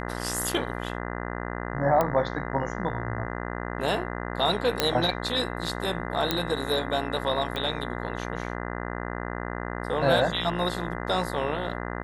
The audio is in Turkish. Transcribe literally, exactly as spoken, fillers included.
İstiyormuş. Ne abi baştaki konuşma mı? Ne? Kanka emlakçı işte hallederiz ev bende falan filan gibi konuşmuş. Sonra her Ee? şey anlaşıldıktan sonra